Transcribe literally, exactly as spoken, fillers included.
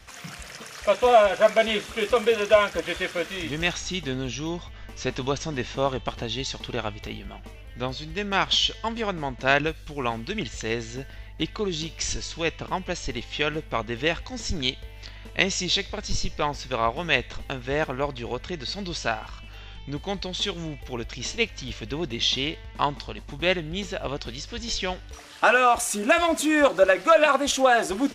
Pas toi, Jean-Bani, je suis tombé dedans quand j'étais petit. Dieu merci, de nos jours, cette boisson d'effort est partagée sur tous les ravitaillements. Dans une démarche environnementale pour l'an deux mille seize, Ecologix souhaite remplacer les fioles par des verres consignés. Ainsi, chaque participant se verra remettre un verre lors du retrait de son dossard. Nous comptons sur vous pour le tri sélectif de vos déchets entre les poubelles mises à votre disposition. Alors, si l'aventure de la Gaule ardéchoise vous